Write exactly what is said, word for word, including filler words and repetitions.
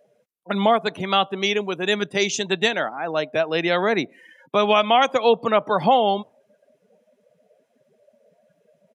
And Martha came out to meet him with an invitation to dinner. I like that lady already. But while Martha opened up her home,